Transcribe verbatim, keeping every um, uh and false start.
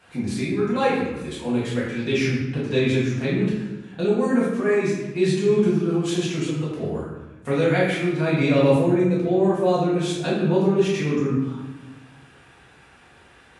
King C were delighted with this unexpected addition to the day's entertainment, and a word of praise is due to the Little Sisters of the Poor for their excellent idea of affording the poor fatherless and motherless children